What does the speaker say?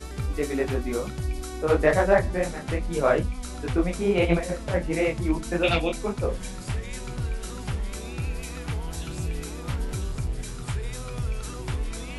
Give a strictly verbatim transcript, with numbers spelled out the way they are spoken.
টেবিলে যদিও। তো দেখা যাক যে ম্যাচে কি হয়। তো তুমি কি এই ম্যাচটা ঘিরে কি উত্তেজনা বোধ করছো?